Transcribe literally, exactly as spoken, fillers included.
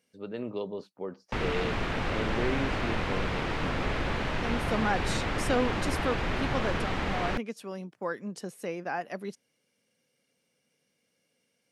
within global sports today, and where do you see it going in the future? Thanks so much. So, just for people that don't know, I think it's really important to say that every